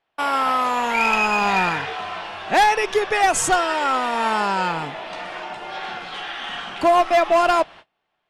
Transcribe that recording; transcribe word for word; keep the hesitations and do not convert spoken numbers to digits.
Eric Bessa comemora